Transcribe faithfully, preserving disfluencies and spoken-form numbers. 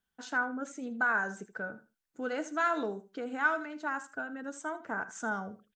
achar uma assim básica por esse valor, porque realmente as câmeras são caras, são.